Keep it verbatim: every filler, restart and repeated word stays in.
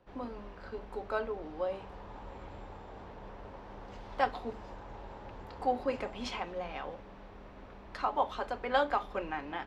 มึงคือกูก็รู้เว้ยแต่กูกูคุยกับพี่แชมป์แล้วเขาบอกเขาจะไปเลิกกับคนนั้นน่ะ